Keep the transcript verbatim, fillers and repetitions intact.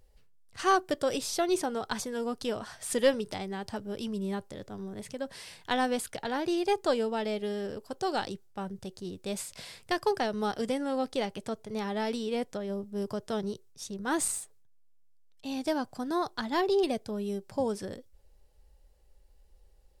ハープと一緒にその足の動きをするみたいな多分意味になってると思うんですけど、アラベスク、アラリーレと呼ばれることが一般的ですが、今回はまあ腕の動きだけ取ってね、アラリーレと呼ぶことにします。えー、ではこのアラリーレというポーズ